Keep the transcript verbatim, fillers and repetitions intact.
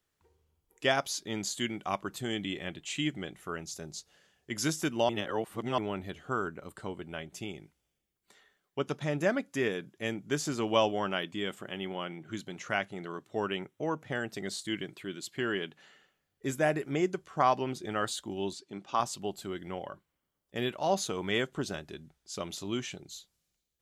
Gaps in student opportunity and achievement, for instance, existed long before anyone had heard of COVID nineteen. What the pandemic did, and this is a well-worn idea for anyone who's been tracking the reporting or parenting a student through this period, is that it made the problems in our schools impossible to ignore, and it also may have presented some solutions.